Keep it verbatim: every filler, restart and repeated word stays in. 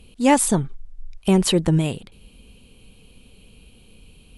"Yes'm," answered the maid.